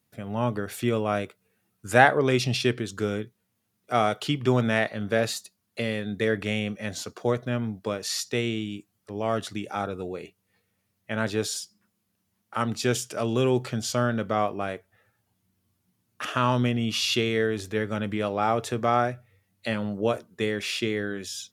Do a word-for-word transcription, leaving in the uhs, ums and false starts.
and longer feel like that relationship is good. Uh, keep doing that, invest in their game and support them, but stay largely out of the way. And I just, I'm just a little concerned about like how many shares they're going to be allowed to buy and what their shares